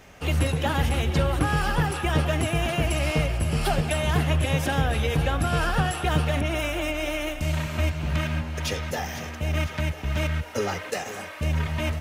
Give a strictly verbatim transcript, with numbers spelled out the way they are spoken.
दिल का है जो हाल क्या कहे, हो गया है कैसा ये कमाल क्या कहे। Check that, like that.